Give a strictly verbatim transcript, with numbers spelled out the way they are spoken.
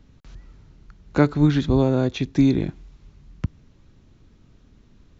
как выжить влада а четыре